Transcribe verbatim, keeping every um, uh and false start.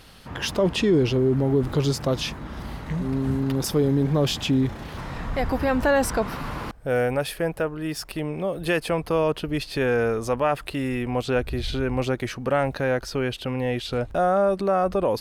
kształciły, żeby mogły wykorzystać mm, swoje umiejętności. Ja kupiłam teleskop. Na święta bliskim, no dzieciom to oczywiście zabawki, może jakieś, może jakieś ubranka, jak są jeszcze mniejsze, a dla dorosłych